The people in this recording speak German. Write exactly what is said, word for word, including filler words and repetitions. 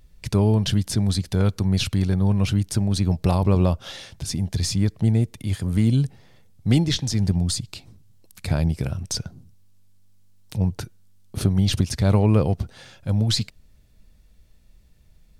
hier und Schweizer Musik dort und wir spielen nur noch Schweizer Musik und bla bla bla. Das interessiert mich nicht. Ich will mindestens in der Musik keine Grenzen. Und für mich spielt es keine Rolle, ob eine Musik